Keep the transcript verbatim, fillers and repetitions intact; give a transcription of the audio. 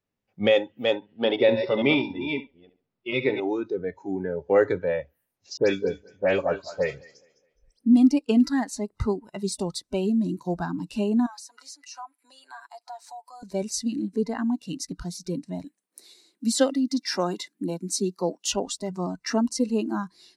Men, men, men igen, formentlig ikke noget, der vil kunne rykke ved selve valgresultatet. Men det ændrer altså ikke på, at vi står tilbage med en gruppe amerikanere, som ligesom Trump mener, at der er foregået valgsvindel ved det amerikanske præsidentvalg. Vi så det i Detroit natten til i går torsdag, hvor Trump-tilhængere